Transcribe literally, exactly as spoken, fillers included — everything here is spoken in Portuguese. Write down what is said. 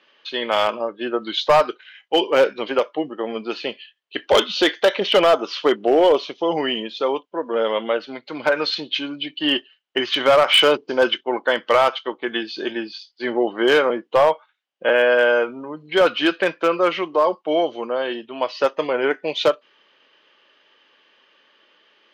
assim, na, na vida do Estado, ou é, na vida pública, vamos dizer assim, que pode ser que está questionada se foi boa ou se foi ruim, isso é outro problema, mas muito mais no sentido de que eles tiveram a chance, né, de colocar em prática o que eles, eles desenvolveram e tal, é, no dia a dia tentando ajudar o povo, né, e de uma certa maneira com um certo